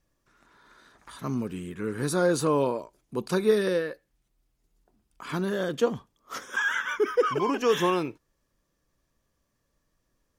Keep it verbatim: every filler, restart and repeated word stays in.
파란머리를 회사에서 못하게 하네죠? 모르죠. 저는